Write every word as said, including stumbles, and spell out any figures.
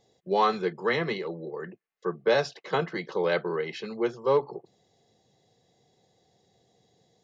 won the Grammy Award for Best Country Collaboration with Vocals.